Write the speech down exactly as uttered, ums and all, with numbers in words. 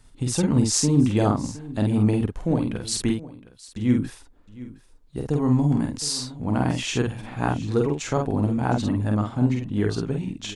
He certainly seemed young, and he made a point of speaking of youth. Yet there were moments when I should have had little trouble in imagining him a hundred years of age.